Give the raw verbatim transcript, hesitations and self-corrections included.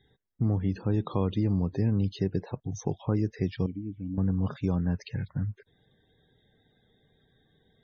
محیط‌های کاری مدرنی که به توافق‌های تجاری زمان ما خیانت کردند.